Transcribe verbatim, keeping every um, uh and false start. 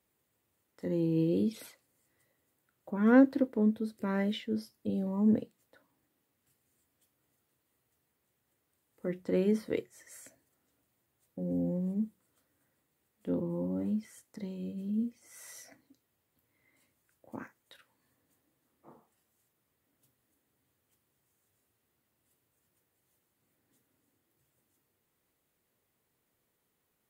três, quatro pontos baixos e um aumento. Por três vezes. Um, dois, três, quatro.